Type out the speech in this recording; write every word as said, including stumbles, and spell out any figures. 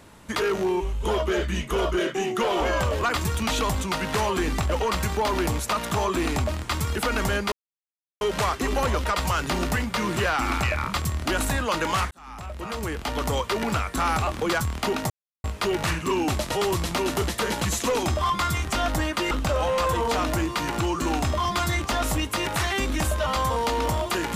Ewo, go baby, go baby, go. Life is too short to be dulling. Your own be boring, start calling. If any man know what, if all your cap man, he will bring you here. Yeah. We are still on the matter. Anyway, Ogodo, Ewunaka. Oh yeah, go, go below. Oh no, baby, take it slow. Oh my little baby, go. Oh my little baby, go low. Oh my little sweetie, take it slow. Take